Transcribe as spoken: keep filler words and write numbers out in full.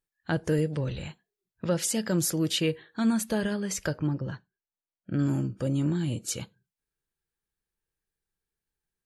а то и более. Во всяком случае, она старалась как могла. «Ну, понимаете...»